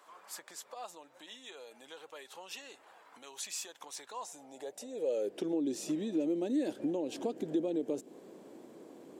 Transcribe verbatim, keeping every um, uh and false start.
Ce qui se passe dans le pays euh, ne leur est pas étranger, mais aussi s'il y a des conséquences négatives, euh, tout le monde le subit de la même manière. Non, je crois que le débat n'est pas...